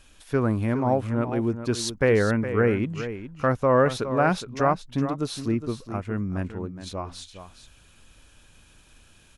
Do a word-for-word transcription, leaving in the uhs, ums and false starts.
Filling him alternately with despair and rage, Cartharis at last dropped into the sleep of utter mental exhaustion.